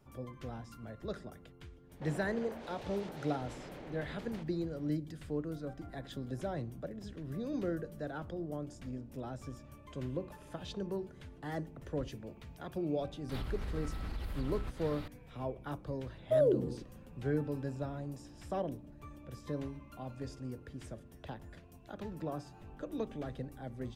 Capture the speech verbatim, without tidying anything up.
Apple Glass might look like. Designing an Apple Glass. There haven't been leaked photos of the actual design, but it is rumored that Apple wants these glasses to look fashionable and approachable. Apple Watch is a good place to look for how Apple handles wearable designs, subtle, but still obviously a piece of tech. Apple Glass could look like an average